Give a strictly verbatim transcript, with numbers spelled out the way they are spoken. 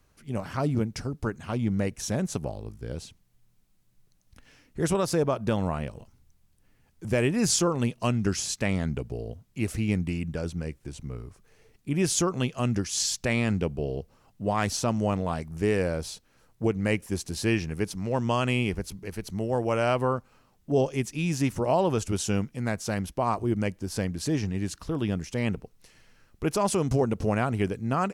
you know, how you interpret and how you make sense of all of this. Here's what I'll say about Dylan Raiola. That it is certainly understandable if he indeed does make this move. It is certainly understandable why someone like this would make this decision. If it's more money, if it's if it's more whatever, well, it's easy for all of us to assume in that same spot we would make the same decision. It is clearly understandable. But it's also important to point out here that not